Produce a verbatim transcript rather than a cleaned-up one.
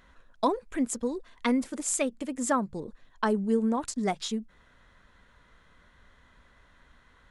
On principle, and for the sake of example, I will not let you